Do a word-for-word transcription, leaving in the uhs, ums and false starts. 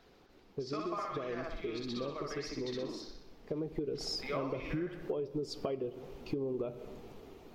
The village giant came Narcissus known as Kamacuras and the huge poisonous spider Kumonga.